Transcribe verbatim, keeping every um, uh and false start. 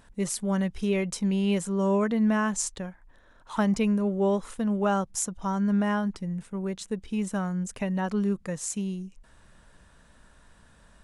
This one appeared to me as Lord and Master, hunting the wolf and whelps upon the mountain for which the Pisans cannot look a see.